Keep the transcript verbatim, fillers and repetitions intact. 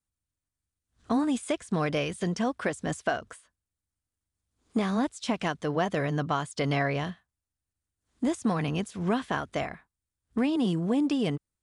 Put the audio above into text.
Only six more days until Christmas, folks. Now let's check out the weather in the Boston area. This morning it's rough out there. Rainy, windy, and